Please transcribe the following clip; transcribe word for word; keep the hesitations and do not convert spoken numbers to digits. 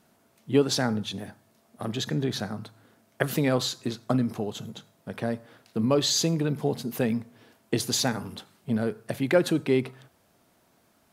You're the sound engineer. I'm just going to do sound. Everything else is unimportant, okay? The most single important thing is the sound. You know, if you go to a gig,